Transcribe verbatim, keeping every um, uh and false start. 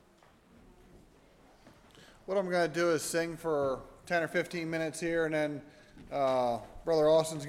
What I'm going to do is sing for ten or fifteen minutes here, and then uh, Brother Austin's